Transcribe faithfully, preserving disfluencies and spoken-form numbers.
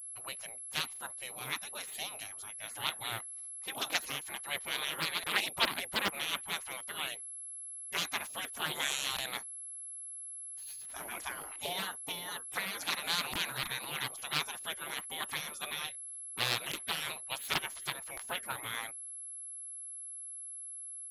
we can get from people. I think we've seen games like this, right, where people get three from the three-point line, right? I mean, he put, he put up nine points from the three, got to the free-throw line, four, four times, got a nine and one, right? And one of them still got to the free-throw line four times tonight. Uh, Nate Down was seven for seven from the free-throw line.